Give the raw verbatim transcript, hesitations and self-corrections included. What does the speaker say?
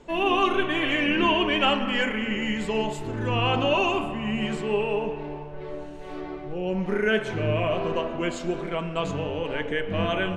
Orbi illuminam di riso, strano viso, ombreggiato da quel suo gran nasone che pare un